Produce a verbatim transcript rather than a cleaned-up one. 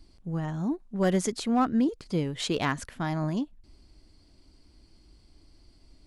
"Well, what is it you want me to do?" she asked finally.